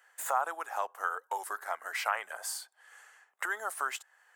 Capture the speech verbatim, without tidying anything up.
thought it would help her overcome her shyness. During her first